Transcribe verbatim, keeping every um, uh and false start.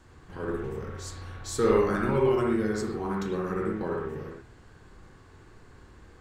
particle effects. So I know a lot of you guys have wanted to learn how to do particle effects.